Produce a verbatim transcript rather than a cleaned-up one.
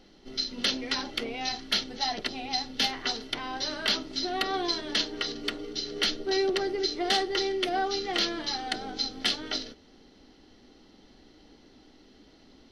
You're out there without a care that I was out of touch. But it wasn't because I didn't know enough.